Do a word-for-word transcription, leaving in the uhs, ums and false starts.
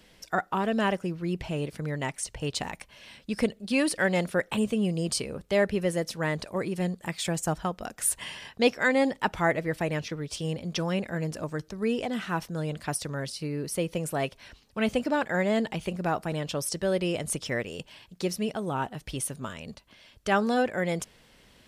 are automatically repaid from your next paycheck. You can use Earnin for anything you need to, therapy visits, rent, or even extra self-help books. Make Earnin a part of your financial routine and join Earnin's over three and a half million customers who say things like, when I think about Earnin, I think about financial stability and security. It gives me a lot of peace of mind. Download Earnin